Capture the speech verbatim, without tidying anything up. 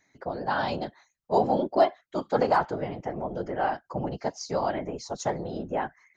online, ovunque, tutto legato ovviamente al mondo della comunicazione, dei social media,